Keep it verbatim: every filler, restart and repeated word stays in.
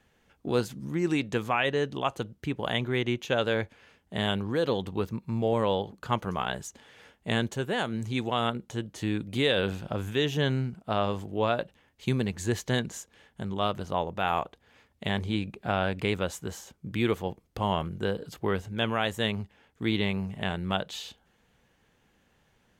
was really divided, lots of people angry at each other, and riddled with moral compromise. And to them, he wanted to give a vision of what human existence and love is all about. And he uh, gave us this beautiful poem that's worth memorizing, reading, and much